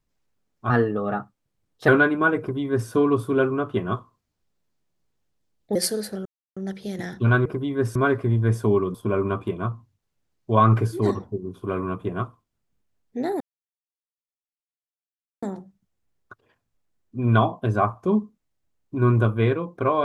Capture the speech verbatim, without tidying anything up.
Allora, c'è un animale che vive solo sulla luna piena? È solo sulla luna piena? È un animale che vive, un animale che vive solo sulla luna piena? O anche solo No, su- sulla luna piena? no, no. No, esatto, non davvero, però